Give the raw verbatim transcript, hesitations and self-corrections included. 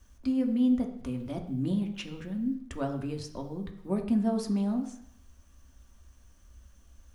Do you mean that they let mere children, twelve years old, work in those mills?